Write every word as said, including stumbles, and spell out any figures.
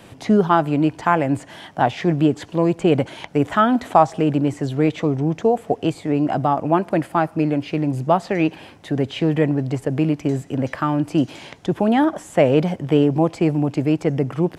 Two have unique talents that should be exploited. They thanked First Lady Missus Rachel Ruto for issuing about one point five million shillings bursary to the children with disabilities in the county. Tupunya said the motive motivated the group